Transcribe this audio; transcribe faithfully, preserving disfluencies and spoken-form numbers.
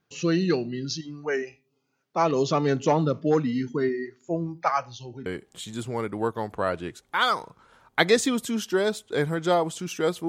所以有名是因为大楼上面装的玻璃会风大的时候会。She just wanted to work on projects. I don't. I guess he was too stressed and her job was too stressful.